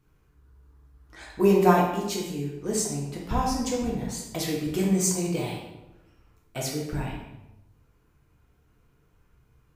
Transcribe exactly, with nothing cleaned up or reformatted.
We invite each of you listening to pause and join us as we begin this new day, as we pray.